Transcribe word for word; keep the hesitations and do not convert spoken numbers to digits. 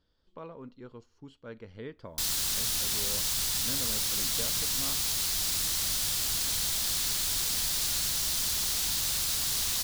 Fußballer und ihre Fußballgehälter. Das heißt also, ne, wenn man jetzt mal den Querschnitt macht,